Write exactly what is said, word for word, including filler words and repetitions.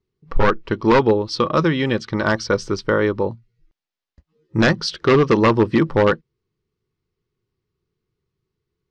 Port to Global so other units can access this variable. Next, go to the level viewport